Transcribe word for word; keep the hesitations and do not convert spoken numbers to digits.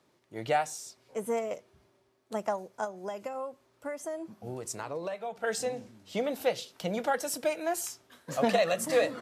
Your guess? Is it like a, a Lego person? Ooh, it's not a Lego person. Human fish. Can you participate in this? Okay, let's do it.